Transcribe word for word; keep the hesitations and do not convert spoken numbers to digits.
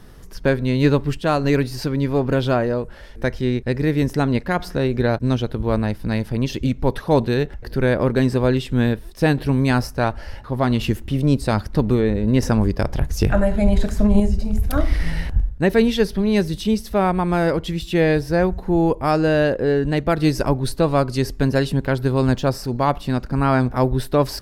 pewnie niedopuszczalne i rodzice sobie nie wyobrażają takiej gry, więc dla mnie Capsley, gra noża to była naj, najfajniejsza i podchody, które organizowaliśmy w centrum miasta, chowanie się w piwnicach, to były niesamowite atrakcje. A najfajniejsze wspomnienie z dzieciństwa? Najfajniejsze wspomnienia z dzieciństwa mamy oczywiście z Ełku, ale y, najbardziej z Augustowa, gdzie spędzaliśmy każdy wolny czas u babci nad kanałem augustowskim.